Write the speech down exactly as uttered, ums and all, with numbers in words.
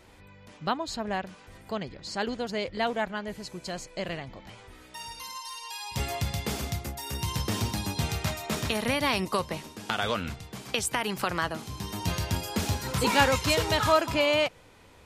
Vamos a hablar con ellos. Saludos de Laura Hernández, escuchas Herrera en COPE. Herrera en COPE. Aragón. Estar informado. Y claro, ¿quién mejor que